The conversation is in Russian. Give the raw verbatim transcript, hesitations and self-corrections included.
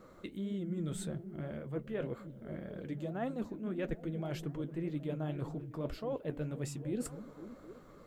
И минусы. Во-первых, региональных, ну, я так понимаю, что будет три региональных клаб-шоу. Это Новосибирск,